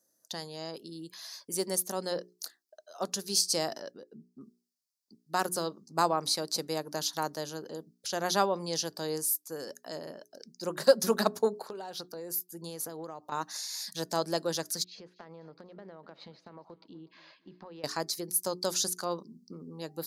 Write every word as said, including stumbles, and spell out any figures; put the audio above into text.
I z jednej strony oczywiście bardzo bałam się o ciebie, jak dasz radę, że przerażało mnie, że to jest druga, druga półkula, że to jest, nie jest Europa, że ta odległość, jak coś się stanie, no to nie będę mogła wsiąść w samochód i, i pojechać, więc to, to wszystko jakby